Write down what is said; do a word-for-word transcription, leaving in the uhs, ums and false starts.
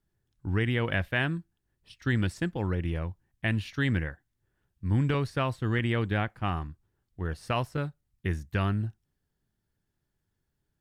Radio F M, Stream a Simple Radio, and Streameter. Mundo Salsa Radio dot com, where salsa is done